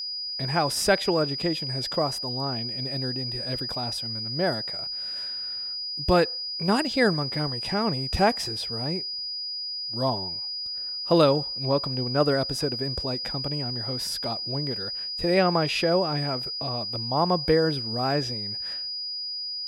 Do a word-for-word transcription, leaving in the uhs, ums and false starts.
and how sexual education has crossed the line and entered into every classroom in America. But not here in Montgomery County, Texas, right? Wrong. Hello, and welcome to another episode of Impolite Company. I'm your host, Scott Wingerter. Today on my show, I have uh, the Mama Bears Rising